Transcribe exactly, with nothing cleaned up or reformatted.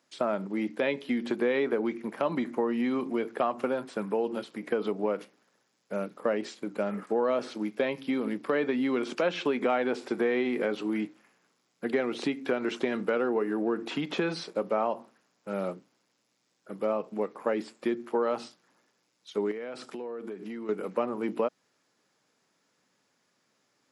Son. We thank you today that we can come before you with confidence and boldness because of what uh, Christ has done for us. We thank you, and we pray that you would especially guide us today as we, again, would seek to understand better what your word teaches about uh, about what Christ did for us. So we ask, Lord, that you would abundantly bless